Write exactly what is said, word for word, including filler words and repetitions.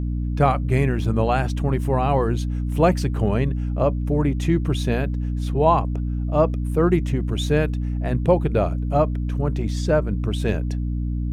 Top gainers in the last twenty-four hours, Flexicoin up forty-two percent, Swap up thirty-two percent, and Polkadot up twenty-seven percent.